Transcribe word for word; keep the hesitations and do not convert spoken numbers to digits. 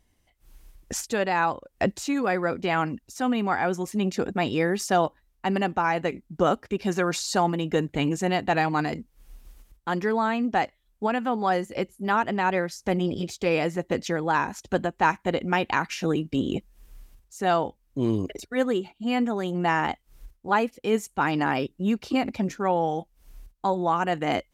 stood out. Uh, two, I wrote down so many more. I was listening to it with my ears. So I'm going to buy the book because there were so many good things in it that I want to underline. But one of them was, it's not a matter of spending each day as if it's your last, but the fact that it might actually be. So mm. it's really handling that life is finite. You can't control a lot of it.